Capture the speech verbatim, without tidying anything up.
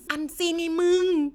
อันซีนไงมึง